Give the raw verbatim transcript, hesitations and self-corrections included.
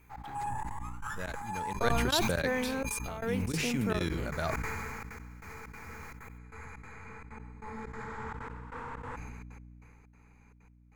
that, you know, in well, retrospect, um, you wish you knew about.